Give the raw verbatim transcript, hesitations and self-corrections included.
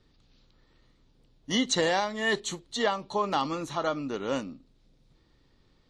이 재앙에 죽지 않고 남은 사람들은